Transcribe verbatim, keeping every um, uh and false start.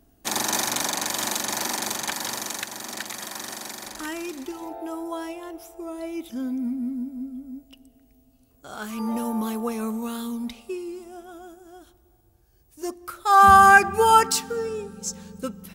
I don't know why I'm frightened. I know my way around here. The cardboard trees, the